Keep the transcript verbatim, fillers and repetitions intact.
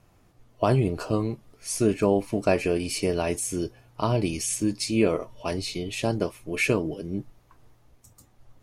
环陨坑四周覆盖着一些来自阿里斯基尔环形山的辐射纹。